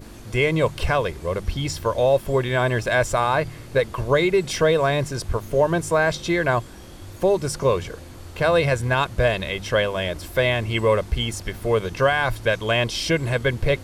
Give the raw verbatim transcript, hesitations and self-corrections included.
Daniel Kelly wrote a piece for All forty-niners S I that graded Trey Lance's performance last year. Now, full disclosure, Kelly has not been a Trey Lance fan. He wrote a piece before the draft that Lance shouldn't have been picked